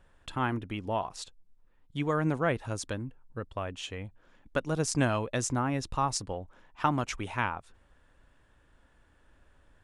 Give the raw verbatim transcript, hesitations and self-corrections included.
time to be lost." "You are in the right, husband," replied she, "but let us know, as nigh as possible, how much we have."